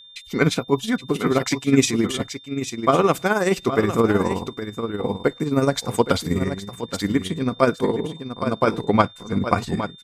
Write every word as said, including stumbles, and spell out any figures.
συγκεκριμένες απόψεις για το πώς πρέπει να ξεκινήσει η λήψη. Παρ' όλα αυτά έχει το περιθώριο ο παίκτης να αλλάξει τα φώτα στη λήψη και να πάρει το κομμάτι. Δεν υπάρχει.